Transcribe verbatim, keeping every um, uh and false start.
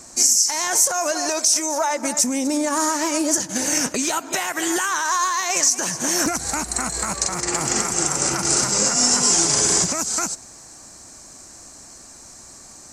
So it looks you right between the eyes. You're paralyzed.